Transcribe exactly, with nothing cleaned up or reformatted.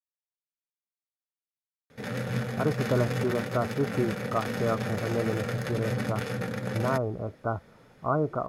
Aristoteles kirjoittaa Fysiikka-teoksensa neljännessä kirjassa näin, että aika